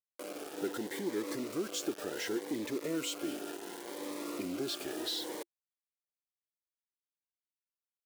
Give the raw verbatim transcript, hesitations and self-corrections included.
The computer converts the pressure into airspeed. In this case,